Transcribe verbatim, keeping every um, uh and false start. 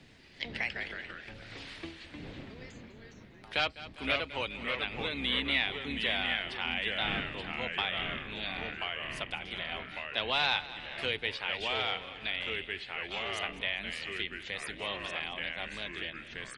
ครับคุณรัตพลหนังเรื่องนี้เนี่ยเพิ่งจะฉายตามโรงทั่วไปเมื่อสัปดาห์ที่แล้วแต่ว่าเคยไปฉายโชว์ใน Sundance Film Festival มาแล้วนะครับเมื่อเดือน